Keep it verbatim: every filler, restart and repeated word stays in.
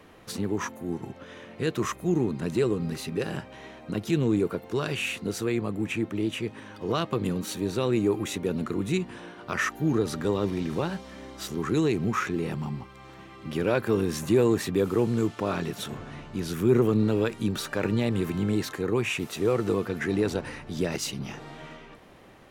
с него шкуру. Эту шкуру надел он на себя, накинул ее как плащ на свои могучие плечи, лапами он связал ее у себя на груди, а шкура с головы льва служила ему шлемом. Геракл сделал себе огромную палицу из вырванного им с корнями в немейской роще твердого, как железо, ясеня.